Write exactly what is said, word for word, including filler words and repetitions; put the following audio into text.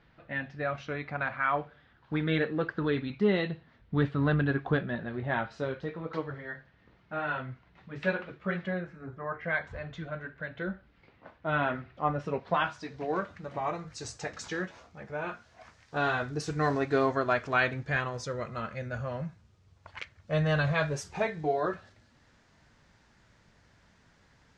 And today I'll show you kind of how we made it look the way we did with the limited equipment that we have. So take a look over here. Um, we set up the printer. This is the Nortrax M two hundred printer um, on this little plastic board on the bottom. It's just textured like that. Um, this would normally go over like lighting panels or whatnot in the home. And then I have this pegboard